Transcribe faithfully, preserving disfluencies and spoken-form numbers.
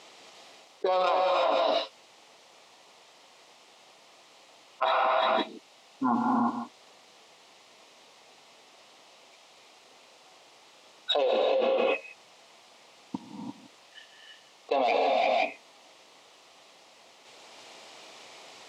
خير. تمام.